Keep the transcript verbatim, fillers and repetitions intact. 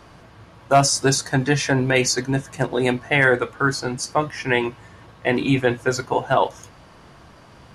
Thus this condition may significantly impair the person's functioning and even physical health.